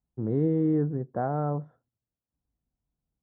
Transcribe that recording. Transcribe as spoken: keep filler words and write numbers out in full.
mesmo e tal.